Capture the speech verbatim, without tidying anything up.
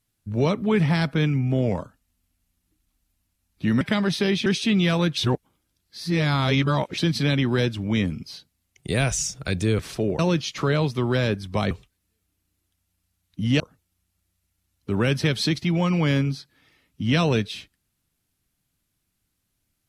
What would happen more? Do you remember the conversation? Christian Yelich, yeah, Cincinnati Reds wins. Yes, I do. Four. Yelich trails the Reds by Yelich. The Reds have sixty-one wins. Yelich